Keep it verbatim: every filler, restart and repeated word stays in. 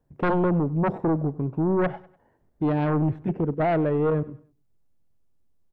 نتكلم وبنخرج وبنروح يعني، وبنفتكر بقى الأيام